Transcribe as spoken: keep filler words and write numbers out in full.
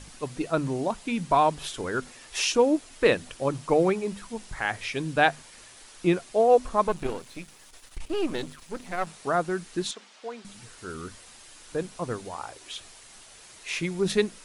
of the unlucky Bob Sawyer so bent on going into a passion that, in all probability, payment would have rather disappointed her than otherwise. She was in